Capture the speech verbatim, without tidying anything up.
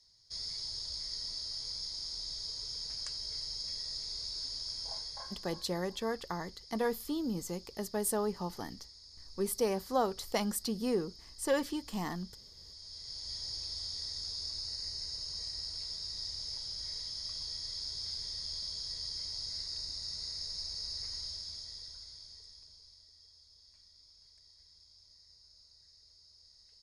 By Jared George Art, and our theme music is by Zoe Hovland. We stay afloat thanks to you, so if you can,